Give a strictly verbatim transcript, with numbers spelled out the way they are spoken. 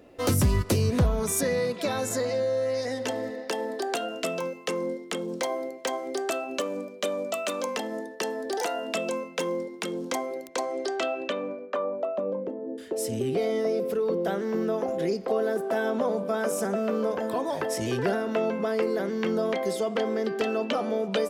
Sin ti no sé qué hacer. Sigue disfrutando, rico la estamos pasando. ¿Cómo? Sigamos bailando, que suavemente nos vamos besando.